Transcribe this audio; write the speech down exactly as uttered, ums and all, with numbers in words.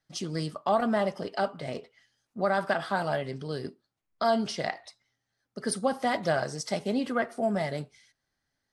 you leave automatically update, what I've got highlighted in blue, unchecked. Because what that does is take any direct formatting